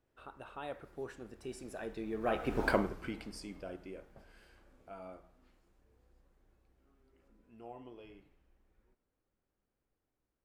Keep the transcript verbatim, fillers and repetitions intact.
the higher proportion of the tastings that I do, you're right, people come with a preconceived idea. Uh, normally,